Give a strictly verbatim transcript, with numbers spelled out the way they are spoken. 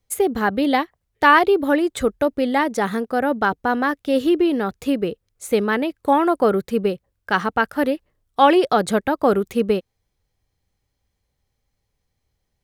ସେ ଭାବିଲା, ତାରି ଭଳି ଛୋଟ ପିଲା ଯାହାଙ୍କର ବାପା ମା କେହି ବି ନଥିବେ, ସେମାନେ କ'ଣ କରୁଥିବେ, କାହା ପାଖରେ ଅଳି ଅଝଟ କରୁଥିବେ ।